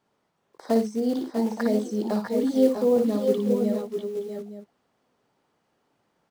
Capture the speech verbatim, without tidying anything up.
Fazil mu kazi ahuriyeho na buri munyarwanda.